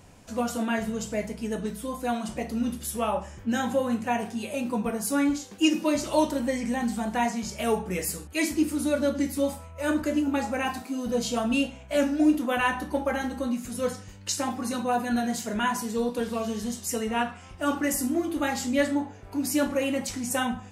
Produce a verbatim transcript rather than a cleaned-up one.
Gostam mais do aspecto aqui da Blitzwolf, é um aspecto muito pessoal, não vou entrar aqui em comparações. E depois outra das grandes vantagens é o preço. Este difusor da Blitzwolf é um bocadinho mais barato que o da Xiaomi, é muito barato comparando com difusores que estão, por exemplo, à venda nas farmácias ou outras lojas de especialidade. É um preço muito baixo mesmo, como sempre aí na descrição